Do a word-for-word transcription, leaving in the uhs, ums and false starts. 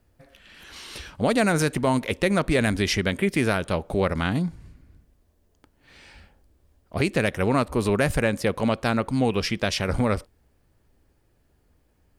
A Magyar Nemzeti Bank egy tegnapi elemzésében kritizálta a kormány a hitelekre vonatkozó referencia kamatának módosítására vonatkozó